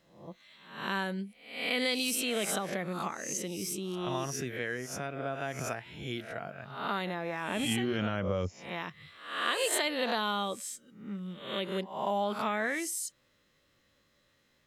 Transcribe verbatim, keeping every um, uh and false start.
Um, and then you see like self-driving cars, and you see. I'm honestly very excited about that because I hate driving. Oh, I know, yeah. I'm excited. You and I both. Yeah, I'm excited about like when all cars